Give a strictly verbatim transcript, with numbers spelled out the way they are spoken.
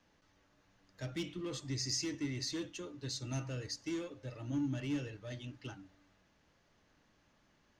Capítulos diecisiete y dieciocho de Sonata de estío de Ramón María del Valle-Inclán.